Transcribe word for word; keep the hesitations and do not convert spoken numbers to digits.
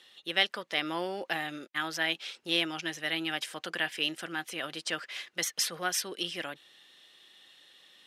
je veľkou témou. Um, naozaj nie je možné zverejňovať fotografie, informácie o deťoch bez súhlasu ich rodičov.